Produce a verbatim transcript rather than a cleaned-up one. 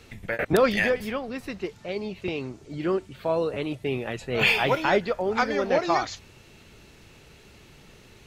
No, you don't. You don't listen to anything. You don't follow anything I say. I, you, I do only I mean, the one that talks.